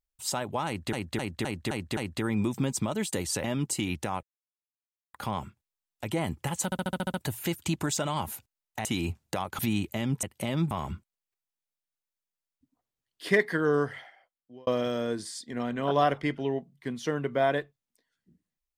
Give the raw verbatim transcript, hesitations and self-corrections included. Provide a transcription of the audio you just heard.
site-wide during Movement's Mother's Day sale. M T dot com. Again, that's up to fifty percent off at M T dot com. Kicker was, you know, I know a lot of people are concerned about it.